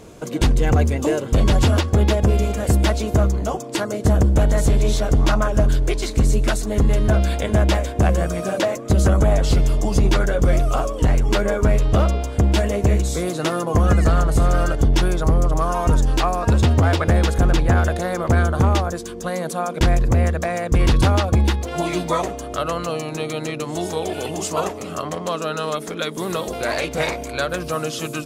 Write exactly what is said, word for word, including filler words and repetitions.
Let's get you jammed like Vendetta. In the truck with that beating cuts, patchy fuck, nope, time me tuck, got that city shut. I might love bitches can see cussing in the up in the back, got that bring her back to some rap shit. Uzi vertebrae up like vertebrae up, pearly gates. Reason number one is on the sun, trees I'm on some artists, authors. Right when they was calling me out, I came around the hardest, playing target practice, mad the bad bitch target. Who you bro? I don't know, you nigga need to move over. Who smoking? I'm on Mars right now, I feel like Bruno. Got eight pack, now this joint, this shit is